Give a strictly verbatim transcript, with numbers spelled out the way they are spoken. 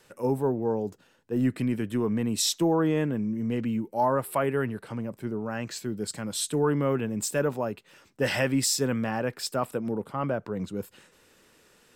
overworld that you can either do a mini story in, and maybe you are a fighter and you're coming up through the ranks through this kind of story mode. And instead of like the heavy cinematic stuff that Mortal Kombat brings with,